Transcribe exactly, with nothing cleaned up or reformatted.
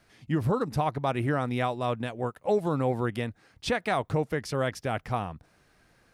You've heard him talk about it here on the Out Loud Network over and over again. Check out Cofix R X dot com.